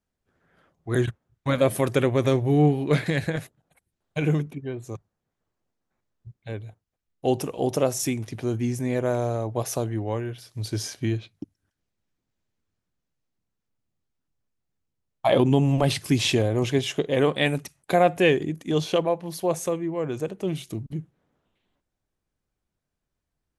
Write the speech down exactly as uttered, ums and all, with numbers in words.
O gajo bué da forte era bué da burro. Era muito engraçado. Era. Outra, outra assim, tipo da Disney, era Wasabi Warriors. Não sei se vias. Ah, é o nome mais clichê. Eram os gajos, que- era, era tipo karaté. E eles chamavam-se Wasabi Warriors. Era tão estúpido.